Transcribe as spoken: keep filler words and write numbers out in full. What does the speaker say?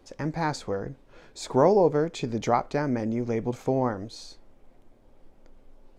and password, scroll over to the drop-down menu labeled Forms.